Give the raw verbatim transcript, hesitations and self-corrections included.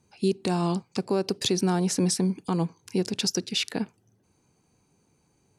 jít dál. Takové to přiznání si myslím, ano, je to často těžké.